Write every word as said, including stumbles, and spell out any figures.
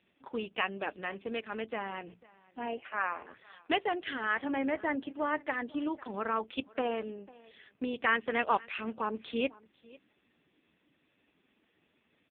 คุยกันแบบนั้นใช่ไหมคะแม่แจนใช่ค่ะแม่แจนขาทำไมแม่แจนคิดว่าการที่ลูกของเราคิดเป็นมีการแสดงออกทางความคิด